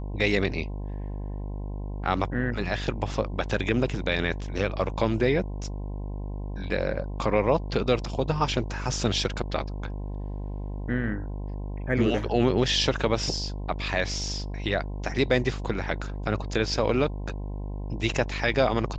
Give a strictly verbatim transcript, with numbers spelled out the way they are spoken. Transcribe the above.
جايه من ايه. انا من امم الاخر بف... بترجم لك البيانات اللي هي الارقام ديت لقرارات تقدر تاخدها عشان تحسن الشركه بتاعتك. امم حلو ده. وم- وم- مش الشركه بس، ابحاث، هي تحليل بيان دي في كل حاجه. فانا كنت لسه اقول لك دي كانت حاجه، اما انا كنت